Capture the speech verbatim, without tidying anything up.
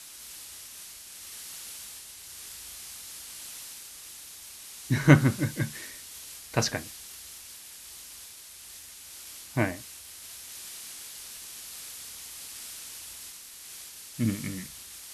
確かに。はい。うんうん。